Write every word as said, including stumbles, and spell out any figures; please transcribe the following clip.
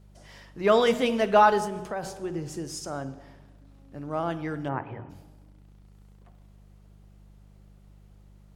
The only thing that God is impressed with is His Son. And Ron, you're not Him.